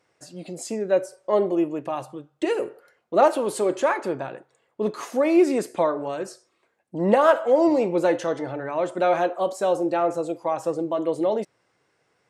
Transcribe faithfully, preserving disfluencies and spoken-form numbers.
You can see that that's unbelievably possible to do. Well, that's what was so attractive about it. Well, the craziest part was, not only was I charging one hundred dollars, but I had upsells and downsells and cross-sells and bundles and all these